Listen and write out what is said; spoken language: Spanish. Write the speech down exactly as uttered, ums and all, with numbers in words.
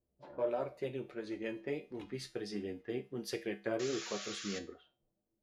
Polar tiene un presidente, un vicepresidente, un secretario y cuatro miembros.